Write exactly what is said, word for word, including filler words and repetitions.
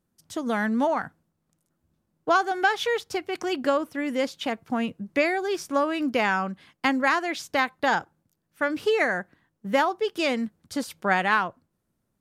to learn more. While the mushers typically go through this checkpoint barely slowing down and rather stacked up, from here, they'll begin to spread out.